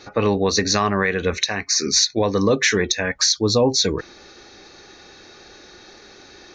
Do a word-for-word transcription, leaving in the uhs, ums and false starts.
capital was exonerated of taxes, while the luxury tax was also removed.